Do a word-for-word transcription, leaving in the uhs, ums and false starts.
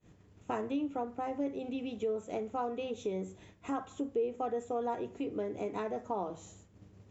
funding from private individuals and foundations helps to pay for the solar equipment and other costs